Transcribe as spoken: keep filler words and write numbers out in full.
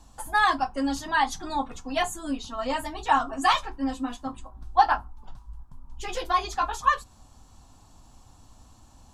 Знаю, как ты нажимаешь кнопочку, я слышала, я замечала. Знаешь, как ты нажимаешь кнопочку? Вот так. Чуть-чуть водичка пошла.